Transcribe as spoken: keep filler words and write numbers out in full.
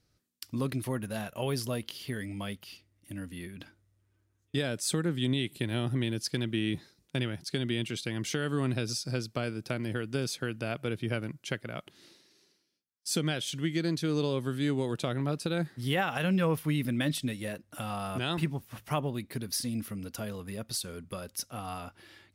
Looking forward to that. Always like hearing Mike interviewed. Yeah, it's sort of unique, you know? I mean, it's going to be, anyway, it's going to be interesting. I'm sure everyone has, has by the time they heard this, heard that, but if you haven't, check it out. So, Matt, should we get into a little overview of what we're talking about today? Yeah, I don't know if we even mentioned it yet. Uh, no? People probably could have seen from the title of the episode, but uh,